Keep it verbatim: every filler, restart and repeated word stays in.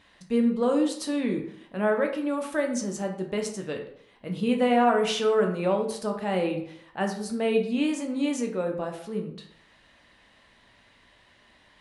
Been blows too, and I reckon your friends has had the best of it, and here they are ashore in the old stockade, as was made years and years ago by Flint.